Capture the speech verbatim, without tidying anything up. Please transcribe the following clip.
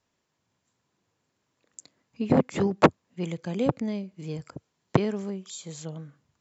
ютуб великолепный век первый сезон